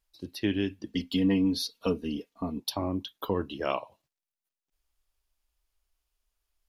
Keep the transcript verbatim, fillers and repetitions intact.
constituted the beginnings of the Entente Cordiale.